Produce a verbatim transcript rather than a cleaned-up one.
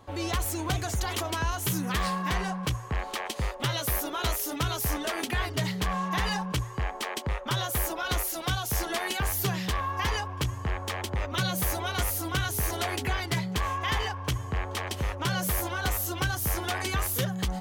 Biasu, we go strike for my hustle. Hello, Malasu, Malasu, Malasu, Larry grind. Hello, Malasu, Malasu, Malasu, Larry hustle. Hello, Malasu, Malasu, Malasu, Larry grind. Hello, Malasu, Malasu, Malasu, Larry hustle.